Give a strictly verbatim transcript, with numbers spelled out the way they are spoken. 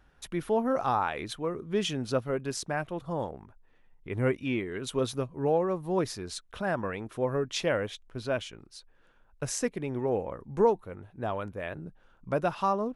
Before her eyes were visions of her dismantled home. In her ears was the roar of voices clamoring for her cherished possessions, a sickening roar broken now and then by the hollow